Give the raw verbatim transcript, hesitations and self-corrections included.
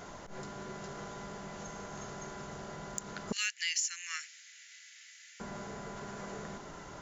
Ладно, я сама.